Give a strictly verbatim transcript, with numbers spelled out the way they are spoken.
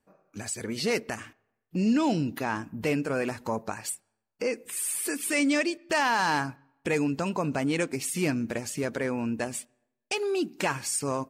la servilleta. Nunca dentro de las copas. Eh, señorita, preguntó un compañero que siempre hacía preguntas. En mi caso,